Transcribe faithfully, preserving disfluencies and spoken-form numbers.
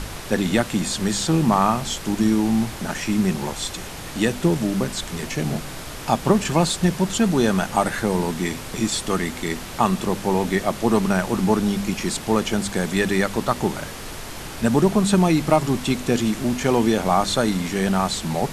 Tedy jaký smysl má studium naší minulosti? Je to vůbec k něčemu? A proč vlastně potřebujeme archeology, historiky, antropology a podobné odborníky či společenské vědy jako takové? Nebo dokonce mají pravdu ti, kteří účelově hlásají, že je nás moc